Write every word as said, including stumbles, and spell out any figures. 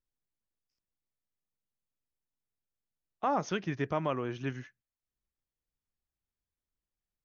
Ah, c'est vrai qu'il était pas mal, ouais, je l'ai vu.